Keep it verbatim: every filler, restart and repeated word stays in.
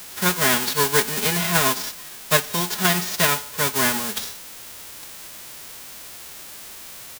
Programs were written in-house by full-time staff programmers.